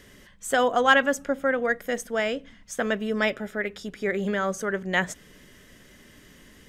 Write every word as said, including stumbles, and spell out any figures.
So a lot of us prefer to work this way. Some of you might prefer to keep your emails sort of nested